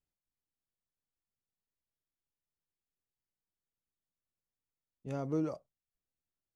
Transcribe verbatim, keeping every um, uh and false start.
Ya böyle